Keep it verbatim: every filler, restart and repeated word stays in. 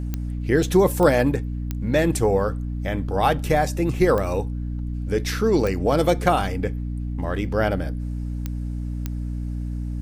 Here's to a friend, mentor, and broadcasting hero, the truly one-of-a-kind Marty Brennaman.